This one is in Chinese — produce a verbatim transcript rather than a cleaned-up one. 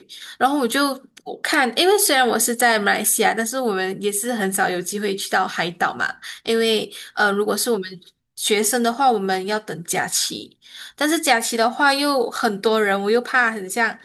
然后我就我看，因为虽然我是在马来西亚，但是我们也是很少有机会去到海岛嘛。因为呃，如果是我们学生的话，我们要等假期，但是假期的话又很多人，我又怕很像。